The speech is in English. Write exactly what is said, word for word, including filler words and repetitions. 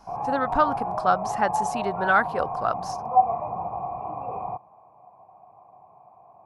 for the Republican clubs had seceded monarchical clubs.